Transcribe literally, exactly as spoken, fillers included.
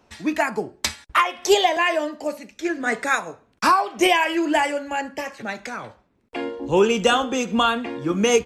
Week ago, I kill a lion because it killed my cow. How dare you, lion man, touch my cow? Hold it down, big man. You make